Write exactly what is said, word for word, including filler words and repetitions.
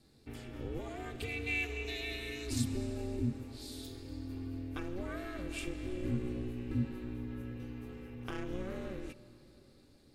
Walking in this place, I worship you.